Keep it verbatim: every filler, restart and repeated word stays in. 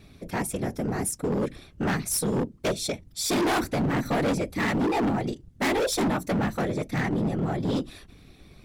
تحصیلات مذکور محسوب بشه. شناخت مخارج تامین مالی. برای شناخت مخارج تامین مالی